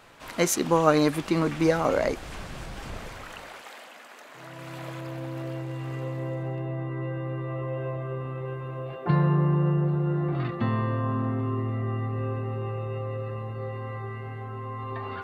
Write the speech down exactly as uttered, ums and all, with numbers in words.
I say, boy, everything would be all right.